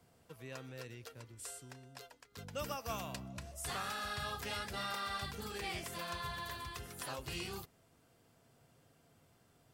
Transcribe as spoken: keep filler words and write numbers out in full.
Salve América do Sul. No gogó. Salve a natureza. Salve o